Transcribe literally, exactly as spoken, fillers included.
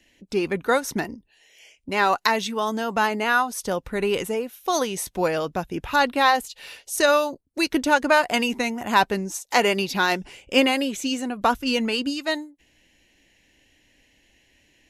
David Grossman. Now, as you all know by now, Still Pretty is a fully spoiled Buffy podcast, so we could talk about anything that happens at any time in any season of Buffy and maybe even